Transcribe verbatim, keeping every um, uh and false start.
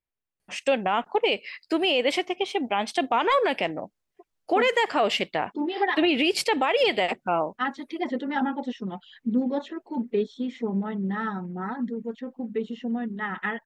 কষ্ট না করে তুমি এদেশে থেকে সে ব্রাঞ্চটা বানাও না কেন? করে করতে- দেখাও সেটা। তুমি এবার তুমি রিচটা বাড়িয়ে দেখাও। আচ্ছা ঠিক আছে, তুমি আমার কথা শোনো। দু বছর খুব বেশি সময় না মা, দু বছর খুব বেশি সময় না। আর